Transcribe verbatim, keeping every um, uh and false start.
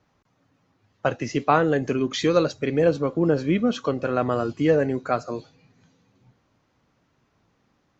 Participà en la introducció de les primeres vacunes vives contra la malaltia de Newcastle.